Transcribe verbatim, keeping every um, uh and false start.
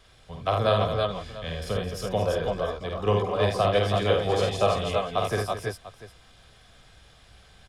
なくなるのか、えー、それに突っ込んだり、今度は、ね、ブログもね、さんびゃくにじぐらい更新したのに、アクセス、アクセス、アクセス。